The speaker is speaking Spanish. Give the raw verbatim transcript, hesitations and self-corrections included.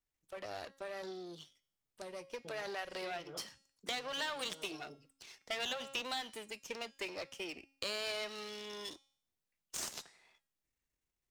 Para, para el, ¿para qué? Para la Sí, revancha. ¿no? Te hago la Para la última. revancha. Te hago la última antes de que me tenga que ir. Em,